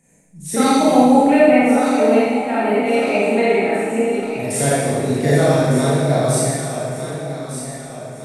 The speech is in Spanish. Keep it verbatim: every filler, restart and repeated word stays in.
Son Sí, como bucles de esas geométricamente eh, simétricas. Exacto. ¿Y qué es la matemática básica?